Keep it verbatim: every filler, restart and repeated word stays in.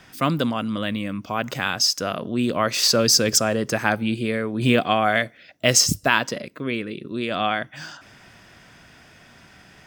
from the Modern Millennium podcast. Uh, we are so, so excited to have you here. We are ecstatic, really. We are